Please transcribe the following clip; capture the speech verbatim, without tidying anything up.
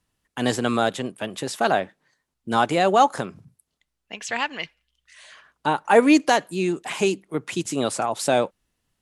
and as an Emergent Ventures Fellow. Nadia, welcome. Thanks for having me. Uh, I read that you hate repeating yourself, so